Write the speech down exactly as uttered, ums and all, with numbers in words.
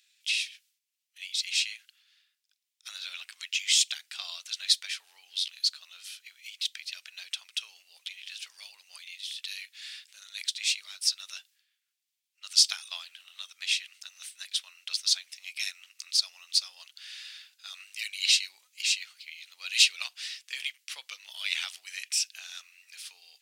in each issue. And there's only like a reduced stat card, there's no special rules, and it's kind of, he just picked it up in no time at all, what he needed to roll and what he needed to do. Then the next issue adds another another stat line and another mission, and the next one does the same thing again, and so on and so on. Um, the only issue, issue, I keep using the word issue a lot, the only problem I have with it um, for